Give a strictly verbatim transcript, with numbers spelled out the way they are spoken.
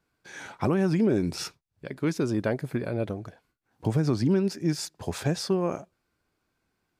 Hallo Herr Siemens. Ja, grüße Sie, danke für die Einladung. Professor Siemens ist Professor